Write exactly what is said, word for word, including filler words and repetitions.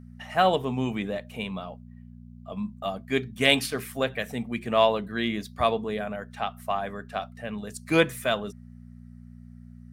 hell of a movie that came out. Um, a good gangster flick, I think we can all agree, is probably on our top five or top ten list. Goodfellas.